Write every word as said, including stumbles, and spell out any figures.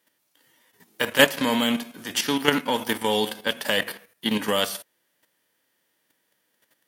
At that moment, the Children of the Vault attack Indra's